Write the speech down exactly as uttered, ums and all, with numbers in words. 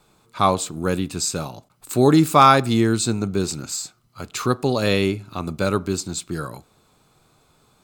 house ready to sell. forty-five years in the business, a triple A on the Better Business Bureau.